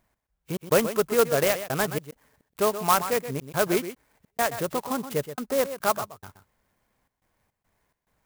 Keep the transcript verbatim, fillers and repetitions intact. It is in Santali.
ᱵᱟᱹᱧ ᱯᱟᱹᱛᱭᱟᱹᱣ ᱫᱟᱲᱮᱭᱟᱜ ᱠᱟᱱᱟ ᱡᱮ ᱥᱴᱚᱠ ᱢᱟᱨᱠᱮᱴ ᱱᱤᱛ ᱦᱟᱹᱵᱤᱡ ᱡᱚᱛᱚ ᱠᱷᱚᱱ ᱪᱮᱛᱟᱱ ᱛᱮ ᱨᱟᱠᱟᱵ ᱟᱠᱟᱱᱟ।